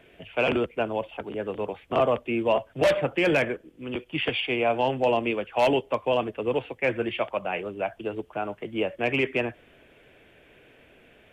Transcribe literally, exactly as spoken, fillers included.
egy felelőtlen ország, vagy ez az orosz narratíva, vagy ha tényleg mondjuk kis eséllyel van valami, vagy hallottak valamit az oroszok, ezzel is akadályozzák, hogy az ukránok egy ilyet meglépjenek.